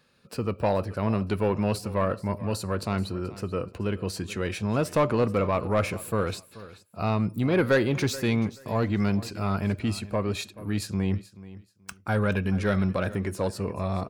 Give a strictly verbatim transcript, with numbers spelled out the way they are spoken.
to the politics. I want to devote most of our most of our time to the to the political situation. Let's talk a little bit about Russia first. Um, you made a very interesting argument uh, in a piece you published recently. I read it in German, but I think it's also uh,